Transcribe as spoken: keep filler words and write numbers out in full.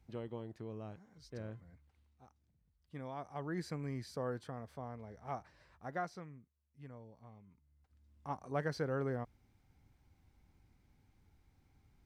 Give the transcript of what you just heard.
enjoy going to a lot. That's yeah. Dope, man. I, you know, I, I recently started trying to find like I I got some, you know, um, uh, like I said earlier.